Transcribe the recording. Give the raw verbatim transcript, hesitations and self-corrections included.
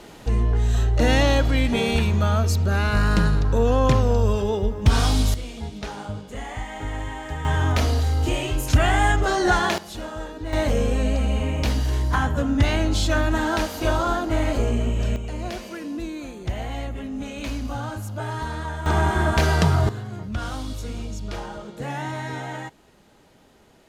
Every knee must bow. Oh, mountain bow down, kings tremble at your name, at the mention of your name. Every knee, every knee must bow. Mountains bow down.